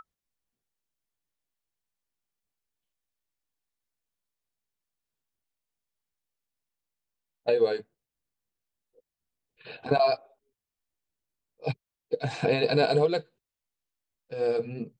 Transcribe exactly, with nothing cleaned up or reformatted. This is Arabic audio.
ايوه ايوه. انا يعني انا انا هقول لك،